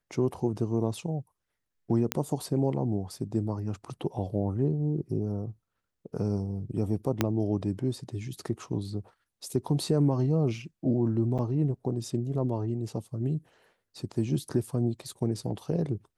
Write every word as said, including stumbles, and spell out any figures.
tu retrouves des relations où il n'y a pas forcément l'amour. C'est des mariages plutôt arrangés et euh, euh, il n'y avait pas de l'amour au début, c'était juste quelque chose. C'était comme si un mariage où le mari ne connaissait ni la mariée ni sa famille. C'était juste les familles qui se connaissaient entre elles.